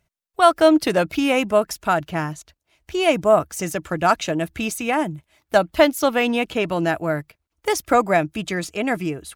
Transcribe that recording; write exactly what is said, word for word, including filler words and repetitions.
Welcome to the P A Books Podcast. P A Books is a production of P C N, the Pennsylvania Cable Network. This program features interviews